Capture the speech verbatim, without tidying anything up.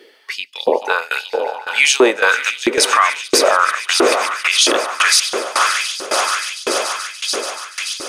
people. The, usually the, the biggest problems are communication. Just